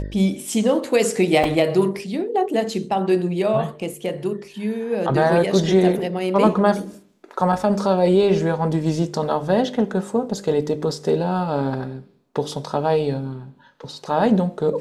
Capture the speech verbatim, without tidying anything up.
Puis sinon, toi, est-ce qu'il y a, il y a d'autres lieux là? Là, tu me parles de New Ouais. York. Est-ce qu'il y a d'autres lieux euh, Ah de ben voyage écoute, que tu as j'ai vraiment pendant que aimé? ma quand ma femme travaillait, je lui ai rendu visite en Norvège quelques fois parce qu'elle était postée là euh, pour son travail euh, pour son travail. Donc euh,